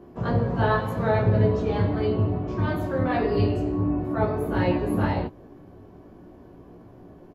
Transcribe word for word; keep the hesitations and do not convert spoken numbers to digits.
And that's where I'm going to gently transfer my weight from side to side.